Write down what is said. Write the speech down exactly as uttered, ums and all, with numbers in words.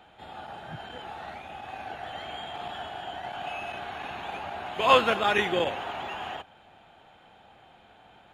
बहुत जरदारी को